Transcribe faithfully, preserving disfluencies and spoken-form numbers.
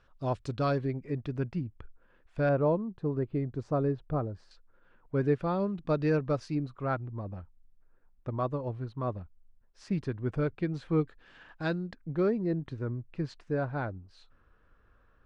After diving into the deep, fare on till they came to Saleh's palace, where they found Badr Basim's grandmother, the mother of his mother, seated with her kinsfolk, and going into them kissed their hands.